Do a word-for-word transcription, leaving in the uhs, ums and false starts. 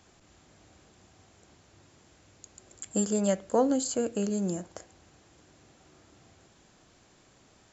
или нет полностью или нет